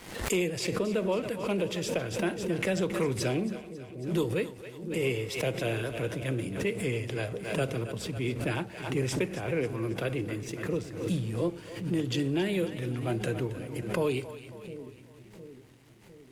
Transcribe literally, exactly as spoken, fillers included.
E la seconda volta quando c'è stata nel caso Cruzan, dove è stata praticamente è la, data la possibilità di rispettare le volontà di Nancy Cruz. Io nel gennaio del novantadue e poi